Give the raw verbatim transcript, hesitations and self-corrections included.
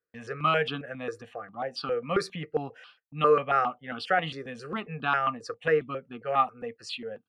there's emergent, and there's defined, right? So most people know about, you know, a strategy that's written down, it's a playbook, they go out and they pursue it.